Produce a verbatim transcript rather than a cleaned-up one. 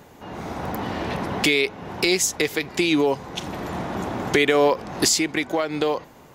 que es efectivo, pero siempre y cuando